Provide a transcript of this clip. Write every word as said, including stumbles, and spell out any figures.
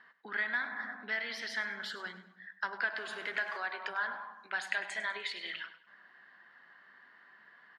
Hurrena, berriz esan zuen, abokatuz betetako aretoan bazkaltzen ari zirela.